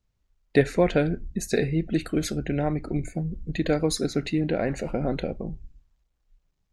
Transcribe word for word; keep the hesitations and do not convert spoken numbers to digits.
Der Vorteil ist der erheblich größere Dynamikumfang und die daraus resultierende einfache Handhabung.